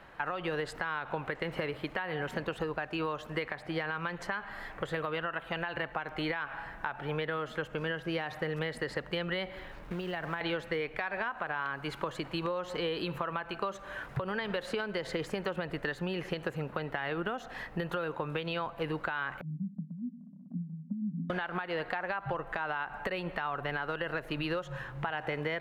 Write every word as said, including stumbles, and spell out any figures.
desarrollo de esta competencia digital en los centros educativos de Castilla-La Mancha, pues el Gobierno regional repartirá a primeros, los primeros días del mes de septiembre mil armarios de carga para dispositivos eh, informáticos con una inversión de seiscientos veintitrés mil ciento cincuenta euros dentro del convenio Educa. Un armario de carga por cada treinta ordenadores recibidos para atender